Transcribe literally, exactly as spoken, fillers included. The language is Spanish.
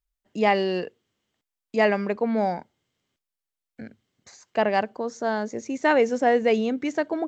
y al, y al hombre como pues, cargar cosas y así, ¿sabes? O sea, desde ahí empieza como